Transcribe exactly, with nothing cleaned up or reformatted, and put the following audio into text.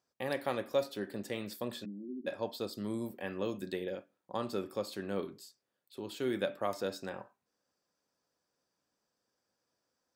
Anaconda Cluster contains functionality that helps us move and load the data onto the cluster nodes. So we'll show you that process now.